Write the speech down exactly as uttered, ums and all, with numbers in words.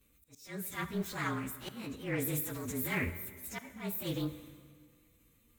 Show-stopping flowers and irresistible desserts. Start by saving